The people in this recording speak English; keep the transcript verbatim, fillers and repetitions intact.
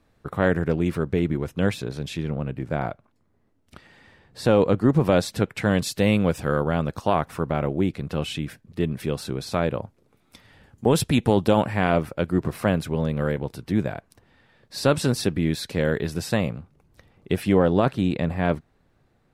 required her to leave her baby with nurses, and she didn't want to do that. So a group of us took turns staying with her around the clock for about a week until she f- didn't feel suicidal. Most people don't have a group of friends willing or able to do that. Substance abuse care is the same. If you are lucky and have